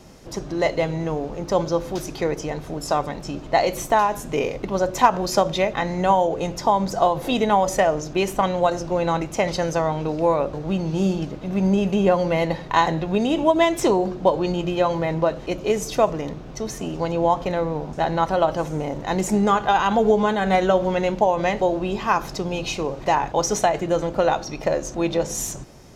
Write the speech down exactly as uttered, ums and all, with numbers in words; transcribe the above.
to let them know in terms of food security and food sovereignty, that it starts there. It was a taboo subject, and now in terms of feeding ourselves based on what is going on, the tensions around the world, we need we need the young men, and we need women too, but we need the young men. But it is troubling to see when you walk in a room that not a lot of men, and it's not, I'm a woman and I love women empowerment, but we have to make sure that our society doesn't collapse because we're just